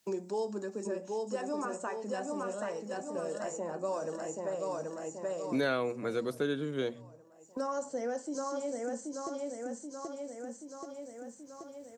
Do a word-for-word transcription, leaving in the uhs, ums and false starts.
bobo, depois é bobo. Já viu o massacre da Cinderela? Assim, agora, mais agora, mais velho? Não, mas eu gostaria de ver. Nossa, eu assisti, Nossa, eu assisti, Nossa, eu assisti, eu assisti, eu assisti, eu assisti, eu assisti.